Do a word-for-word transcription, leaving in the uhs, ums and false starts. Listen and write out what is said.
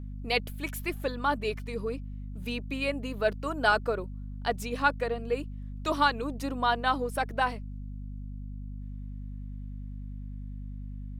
Netflix 'ਤੇ ਫ਼ਿਲਮਾਂ ਦੇਖਦੇ ਹੋਏ ਵੀ ਪੀ ਐੱਨ ਦੀ ਵਰਤੋਂ ਨਾ ਕਰੋ। ਅਜਿਹਾ ਕਰਨ ਲਈ ਤੁਹਾਨੂੰ ਜੁਰਮਾਨਾ ਹੋ ਸਕਦਾ ਹੈ।